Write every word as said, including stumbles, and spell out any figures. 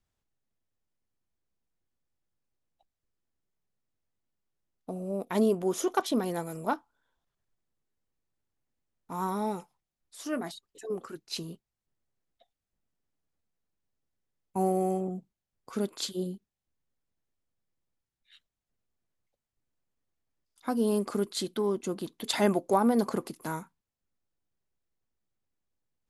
어, 아니, 뭐 술값이 많이 나가는 거야? 아, 술을 마시면 좀 그렇지. 어, 그렇지. 하긴, 그렇지. 또 저기 또 잘 먹고 하면은 그렇겠다.